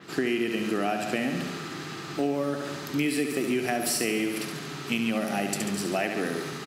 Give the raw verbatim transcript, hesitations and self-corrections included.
created in GarageBand, or music that you have saved in your iTunes library.